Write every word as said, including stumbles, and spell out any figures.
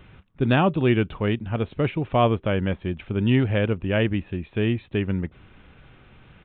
The now-deleted tweet had a special Father's Day message for the new head of the A B C C, Stephen McPhee.